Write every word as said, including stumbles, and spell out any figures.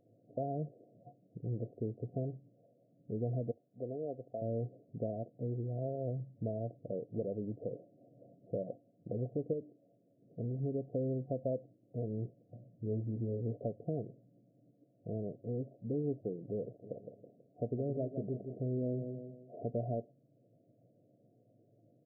file in this case this one. You're going to have the, the name of the file dot avi mod or whatever you chose. So register click and you hear the player will pop up and your video will start playing. And it's basically this. Hope you guys like this tutorial. Hope I helped